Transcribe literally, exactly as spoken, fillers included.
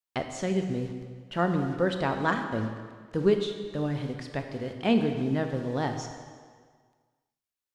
At sight of me, Charmian burst out laughing, the which, though I had expected it, angered me nevertheless.